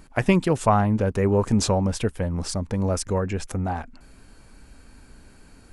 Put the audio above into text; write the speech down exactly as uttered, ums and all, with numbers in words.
I think you'll find that they will console Mister Finn with something less gorgeous than that.